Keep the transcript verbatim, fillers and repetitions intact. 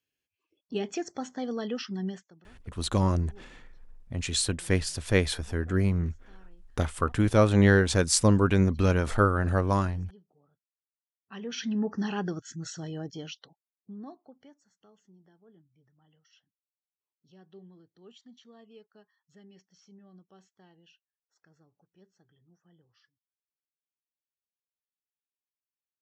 И отец поставил Алёшу на место брата. It was gone, and she stood face to face with her dream that for two thousand years had slumbered in the blood of her and her line. Алёша не мог нарадоваться на свою одежду, но купец остался недоволен видом Алёши. Я думал, и точно человека за место Семёна поставишь, сказал купец, оглянув Алёшу.